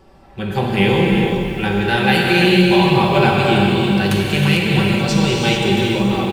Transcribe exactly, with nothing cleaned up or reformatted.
Mình không hiểu là người ta lấy cái vỏ hộp đó làm cái gì, tại vì cái máy của mình nó có số email trùng với vỏ hộp.